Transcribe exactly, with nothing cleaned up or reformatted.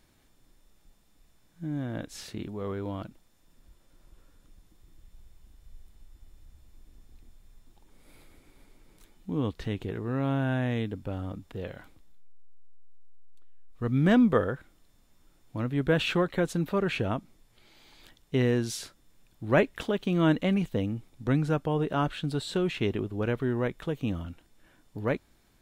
Let's see where we want. We'll take it right about there. Remember, one of your best shortcuts in Photoshop is right-clicking on anything brings up all the options associated with whatever you're right-clicking on. Right